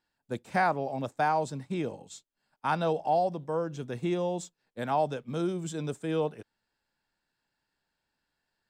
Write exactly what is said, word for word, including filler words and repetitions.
the cattle on a thousand hills. I know all the birds of the hills, and all that moves in the field.